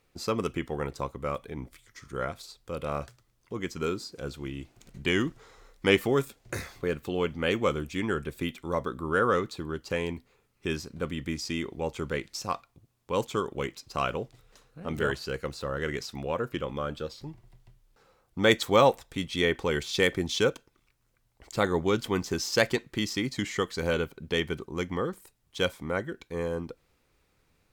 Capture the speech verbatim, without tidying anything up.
some of the people we're going to talk about in future drafts, but uh, we'll get to those as we do. May fourth, we had Floyd Mayweather Junior defeat Robert Guerrero to retain his W B C welterweight, t- welterweight title. I'm very go. sick. I'm sorry. I got to get some water if you don't mind, Justin. May twelfth, P G A Players Championship. Tiger Woods wins his second P C, two strokes ahead of David Ligmerth, Jeff Maggart, and